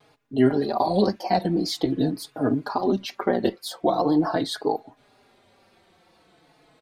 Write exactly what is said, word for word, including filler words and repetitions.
Nearly all Academy students earn college credits while in high school.